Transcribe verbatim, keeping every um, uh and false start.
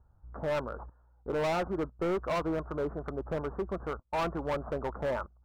cameras. It allows you to bake all the information from the camera sequencer onto one single cam.